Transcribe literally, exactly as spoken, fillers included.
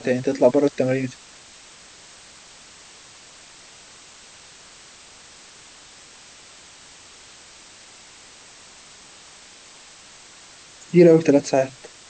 تاني تطلع بره التمرين. كتير أوي تلات ساعات.